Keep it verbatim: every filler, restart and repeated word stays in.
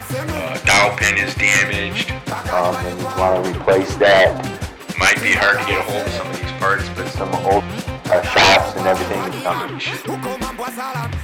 Uh, dial pin is damaged. Um, and you want to replace that. Might be hard to get a hold of some of these parts, but some old uh, shops and everything. Um,